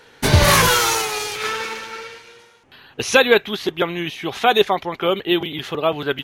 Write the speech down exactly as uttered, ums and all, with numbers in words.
Salut à tous et bienvenue sur fan f un point com. Et oui, il faudra vous habituer